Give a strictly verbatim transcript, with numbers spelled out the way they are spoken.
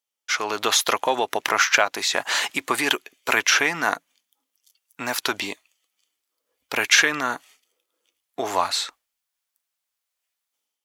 Рішили достроково попрощатися. І, повір, причина не в тобі. Причина у вас.